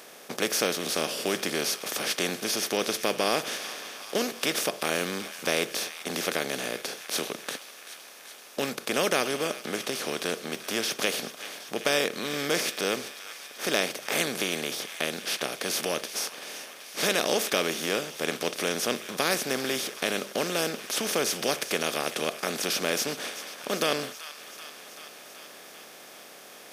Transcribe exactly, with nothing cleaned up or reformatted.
komplexer als unser heutiges Verständnis des Wortes Barbar und geht vor allem weit in die Vergangenheit zurück. Und genau darüber möchte ich heute mit dir sprechen, wobei möchte vielleicht ein wenig ein starkes Wort ist. Meine Aufgabe hier bei den Podfluencern war es nämlich, einen Online-Zufallswortgenerator anzuschmeißen und dann